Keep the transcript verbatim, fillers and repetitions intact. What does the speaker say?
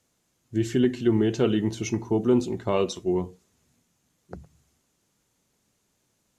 Wie viele Kilometer liegen zwischen Koblenz und Karlsruhe?